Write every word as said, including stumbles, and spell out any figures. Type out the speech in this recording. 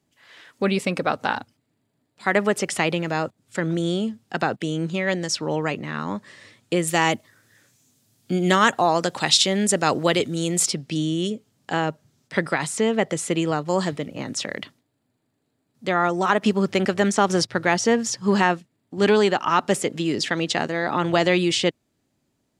What do you think about that? Part of what's exciting about, for me, about being here in this role right now is that not all the questions about what it means to be a progressive at the city level have been answered. There are a lot of people who think of themselves as progressives who have literally the opposite views from each other on whether you should